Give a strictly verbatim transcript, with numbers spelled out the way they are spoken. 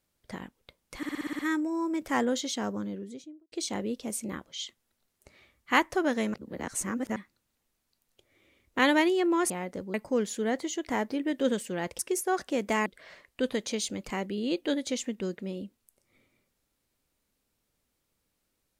تر بود. تمام تلاش شبانه روزیش این بود که شبیه کسی نباشه. حتی به قیمت به رقص هم بدن. بنابراین یه ماسک کرده بود. کل صورتش رو تبدیل به دو تا صورت که ساخت که در دو تا چشم طبیعی، دو تا چشم دگمه‌ای.